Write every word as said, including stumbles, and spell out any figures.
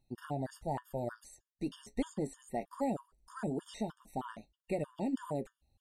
e-commerce platforms, because businesses that grow, grow with Shopify. Get a one dollar